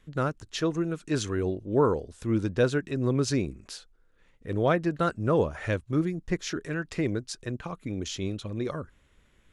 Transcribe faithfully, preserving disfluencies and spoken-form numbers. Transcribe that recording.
not the children of Israel whirl through the desert in limousines? And why did not Noah have moving picture entertainments and talking machines on the ark?